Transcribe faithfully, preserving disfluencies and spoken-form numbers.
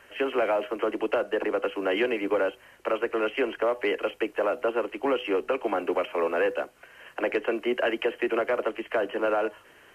Accions legals contra el diputat de Ribatassuna, Ioni Vigores, per les declaracions que va fer respecte a la desarticulació del comando Barceloneta. En aquest sentit, ha dit que ha escrit una carta al fiscal general